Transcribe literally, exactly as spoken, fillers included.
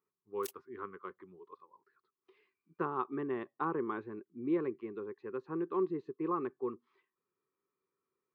voittaisi ihan ne kaikki muut osavaltiot. Tämä menee äärimmäisen mielenkiintoiseksi. Ja tässähän nyt on siis se tilanne, kun